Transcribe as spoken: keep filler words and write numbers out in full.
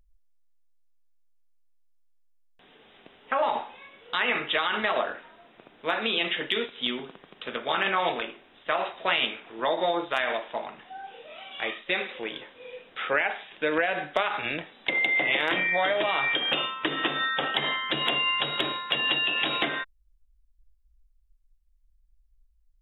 Hello, I am John Miller. Let me introduce you to the one and only self-playing robo-xylophone. I simply press the red button and voila!